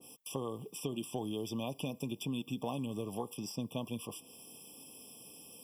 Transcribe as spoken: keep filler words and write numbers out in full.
for thirty-four years. I mean, I can't think of too many people I know that have worked for the same company for